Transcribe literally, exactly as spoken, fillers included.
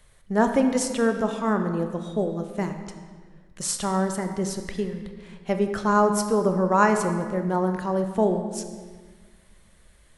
Nothing disturbed the harmony of the whole effect. The stars had disappeared. Heavy clouds filled the horizon with their melancholy folds.